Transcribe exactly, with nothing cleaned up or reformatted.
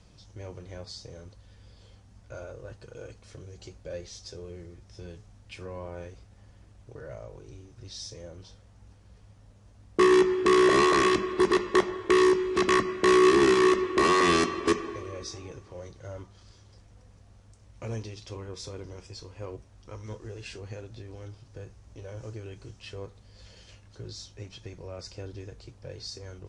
Melbourne house sound, uh, like uh, from the kick bass to the dry, where are we, this sound. Anyway, so you get the point. Um, I don't do tutorials, so I don't know if this will help. I'm not really sure how to do one, but you know, I'll give it a good shot, because heaps of people ask how to do that kick bass sound